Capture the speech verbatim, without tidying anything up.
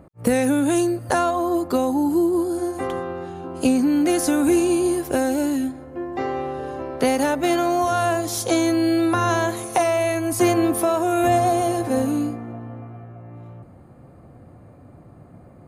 There ain't no gold in this river that I've been washing my hands in forever.